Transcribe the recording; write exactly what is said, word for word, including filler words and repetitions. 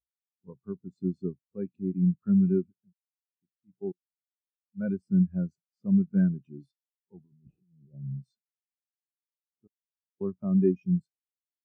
for purposes of placating primitive people, medicine has some advantages over machine guns. Solar foundations